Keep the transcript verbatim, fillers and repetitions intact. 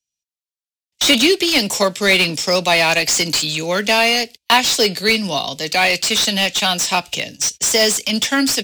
Should you be incorporating probiotics into your diet? Ashley Greenwald, a dietitian at Johns Hopkins, says in terms of